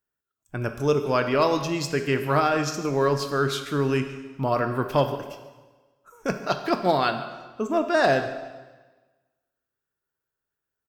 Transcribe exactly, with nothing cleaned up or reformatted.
and the political ideologies that gave rise to the world's first truly modern republic. Come on, that's not bad.